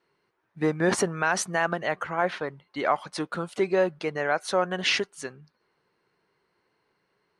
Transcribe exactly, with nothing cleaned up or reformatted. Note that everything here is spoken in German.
Wir müssen Maßnahmen ergreifen, die auch zukünftige Generationen schützen.